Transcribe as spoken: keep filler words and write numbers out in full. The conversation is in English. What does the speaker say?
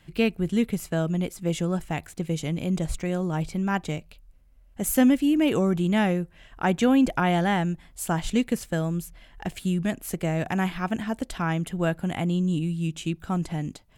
a gig with Lucasfilm and its visual effects division Industrial Light and Magic. As some of you may already know, I joined I L M slash Lucasfilms a few months ago and I haven't had the time to work on any new YouTube content.